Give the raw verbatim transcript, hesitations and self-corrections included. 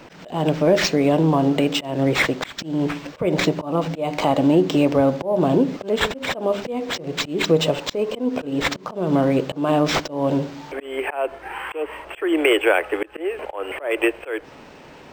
anniversary on Monday, January sixteenth. Principal of the Academy, Gabriel Bowman, listed some of the activities which have taken place to commemorate the milestone. We had just three major activities on Friday, third